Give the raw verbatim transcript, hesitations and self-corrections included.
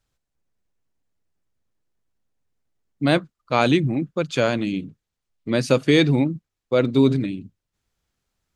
मैं काली हूँ पर चाय नहीं। मैं सफेद हूँ पर दूध नहीं।